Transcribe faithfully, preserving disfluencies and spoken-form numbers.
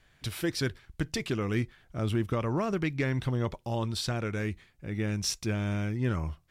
to fix it, particularly as we've got a rather big game coming up on Saturday against, uh, you know,